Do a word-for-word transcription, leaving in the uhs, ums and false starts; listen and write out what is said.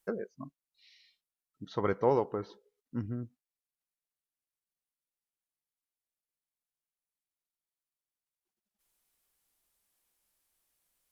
ustedes, ¿no? Sobre todo, pues. Uh-huh.